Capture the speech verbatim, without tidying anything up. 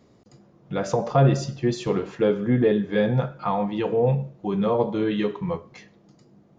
La centrale est située sur le fleuve Luleälven, à environ au nord de Jokkmokk.